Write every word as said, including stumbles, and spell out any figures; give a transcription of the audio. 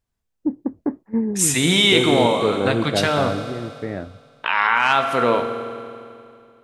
Sí, Qué bien como, ¿no has conocer gente escuchado? bien fea. Ah, pero